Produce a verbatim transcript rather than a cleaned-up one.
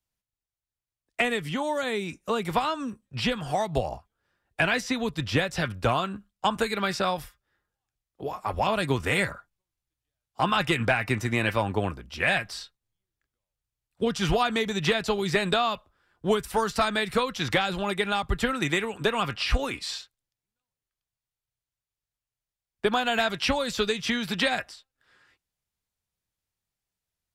And if you're a, like, if I'm Jim Harbaugh and I see what the Jets have done, I'm thinking to myself, why, why would I go there? I'm not getting back into the N F L and going to the Jets. Which is why maybe the Jets always end up with first-time head coaches. Guys want to get an opportunity. They don't, they don't have a choice. They might not have a choice, so they choose the Jets.